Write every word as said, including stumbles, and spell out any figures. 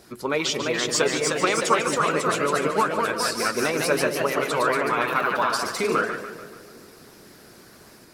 Inflammation here, and so the inflammatory component is really important. That's, you know, the name says inflammatory myofibroblast tumor.